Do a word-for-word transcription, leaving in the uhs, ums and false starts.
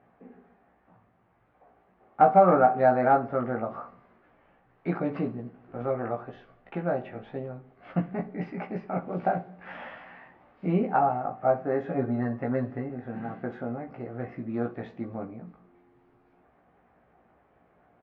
A tal hora le adelanto el reloj. Y coinciden los dos relojes. ¿Quién lo ha hecho? El Señor. Es algo tan... Y aparte de eso, evidentemente, es una persona que recibió testimonio.